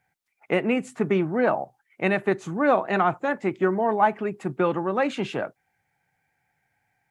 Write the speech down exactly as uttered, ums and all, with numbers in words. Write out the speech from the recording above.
It needs to be real. And if it's real and authentic, you're more likely to build a relationship.